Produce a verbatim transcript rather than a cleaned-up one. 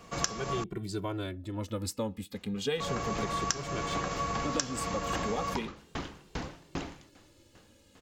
komedie improwizowane, gdzie można wystąpić w takim lżejszym kontekście, pośmiać się, to też jest chyba troszkę łatwiej.